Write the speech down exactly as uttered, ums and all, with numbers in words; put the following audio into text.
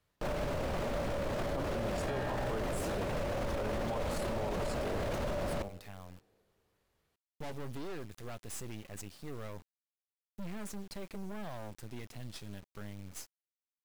The company still operates at a much smaller scale in his hometown. While revered throughout the city as a hero, he hasn't taken well to the attention it brings.